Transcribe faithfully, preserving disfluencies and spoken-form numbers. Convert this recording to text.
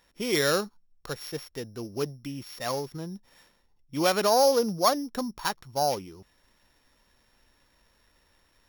"Here," persisted the would-be salesman, "you have it all in one compact volume."